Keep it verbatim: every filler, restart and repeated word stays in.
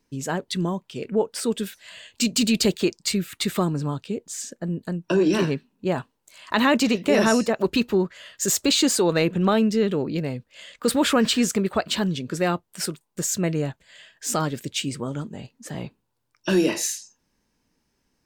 out to market? What sort of did did you take it to to farmers markets and and oh yeah you know, yeah and how did it go? Yes. How would that, were people suspicious or were they open minded, or you know, because water run cheeses can be quite challenging because they are the sort of the smellier side of the cheese world, aren't they? So oh yes,